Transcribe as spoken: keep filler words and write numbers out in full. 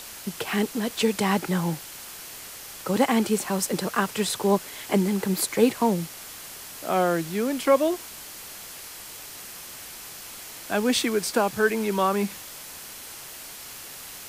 You can't let your dad know. Go to Auntie's house until after school and then come straight home. Are you in trouble? I wish he would stop hurting you, Mommy.